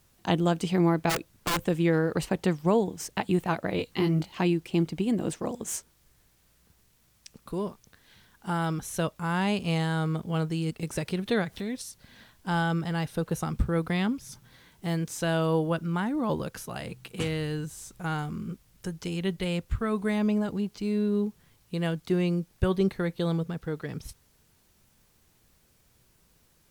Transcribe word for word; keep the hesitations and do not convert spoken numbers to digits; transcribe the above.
I'd love to hear more about both of your respective roles at Youth Outright and how you came to be in those roles. Cool. Um, so I am one of the executive directors, um, and I focus on programs. And so what my role looks like is um, the day-to-day programming that we do, you know, doing building curriculum with my programs